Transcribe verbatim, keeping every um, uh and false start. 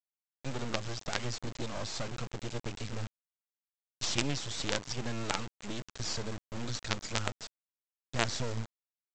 irgendwann im Laufe des Tages mit ihren Aussagen komplettiert, da denke ich mir, ich sehe mich so sehr, dass ich in einem Land lebt, das einen Bundeskanzler hat, der so